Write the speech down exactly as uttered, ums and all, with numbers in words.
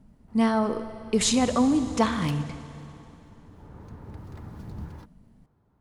Now, if she had only died...